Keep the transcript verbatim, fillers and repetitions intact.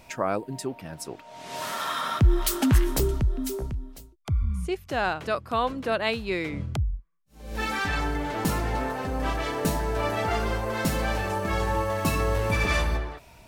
Trial until cancelled. sifter dot com dot a u